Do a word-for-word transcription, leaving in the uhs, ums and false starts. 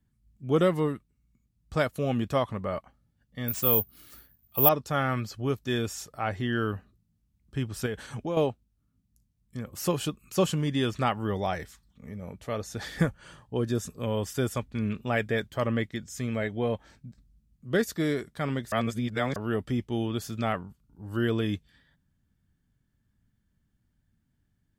whatever platform you're talking about. And so a lot of times with this, I hear people say, well, you know, social, social media is not real life, you know, try to say, or just uh, say something like that, try to make it seem like, well, basically it kind of makes these down real people. This is not really